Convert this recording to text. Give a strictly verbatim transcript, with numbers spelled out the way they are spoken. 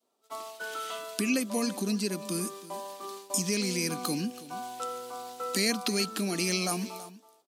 பிள்ளை போல் குறிஞ்சிருப்பு இதழில் இருக்கும் பெயர் துவைக்கும் அடியெல்லாம்